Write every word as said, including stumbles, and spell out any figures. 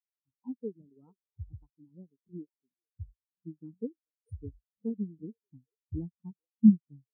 du Conseil de la Loire en partenariat avec l'U N E S C O. Plus d'infos sur w w w point lafrac point fr.